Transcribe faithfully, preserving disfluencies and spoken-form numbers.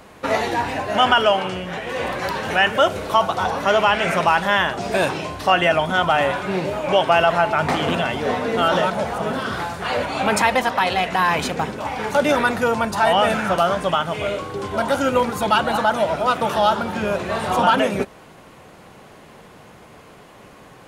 เมื่อมาลงแวนปุ๊บเขาเขาจะบานหนึ่งสบานห้าคอเรียนลงห้าใบบวกใบละพันตามจีที่หงายอยู่เลยมันใช้เป็นสไตล์แรกได้ใช่ปะข้อดีของมันคือมันใช้เป็นสบานต้องสบานหกมันก็คือรวมสบานเป็นสบานหกเพราะว่าตัวคอร์สมันคือสบานหนึ่ง